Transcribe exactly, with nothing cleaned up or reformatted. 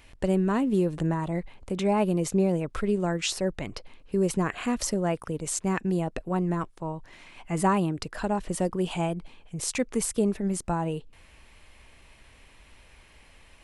But in my view of the matter, the dragon is merely a pretty large serpent, who is not half so likely to snap me up at one mouthful as I am to cut off his ugly head and strip the skin from his body.